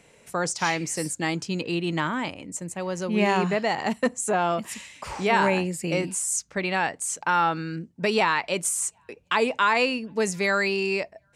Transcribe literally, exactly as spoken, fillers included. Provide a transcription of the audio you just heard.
First time Jeez. since nineteen eighty-nine, since I was a wee yeah. baby. So it's crazy. Yeah, it's pretty nuts. Um, but yeah, it's I I was very